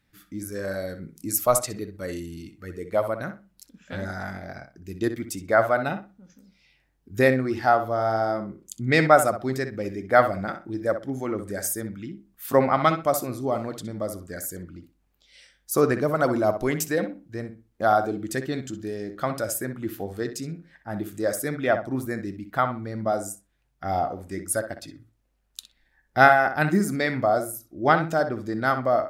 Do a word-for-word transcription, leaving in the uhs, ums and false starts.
is uh, is first headed by by the governor, okay. uh, the deputy governor. Mm-hmm. Then we have um, members appointed by the governor with the approval of the assembly from among persons who are not members of the assembly. So the governor will appoint them, then uh, they'll be taken to the county assembly for vetting, and if the assembly approves, then they become members uh, of the executive. Uh, and these members, one third of the number